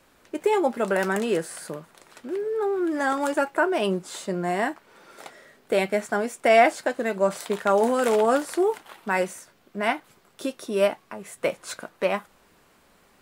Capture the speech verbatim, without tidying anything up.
E tem algum problema nisso? Não, não exatamente, né? Tem a questão estética, que o negócio fica horroroso, mas, né? O que que é a estética? Pé